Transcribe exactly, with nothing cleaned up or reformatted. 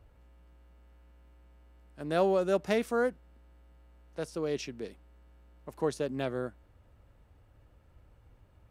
And they'll, they'll pay for it. That's the way it should be. Of course, that never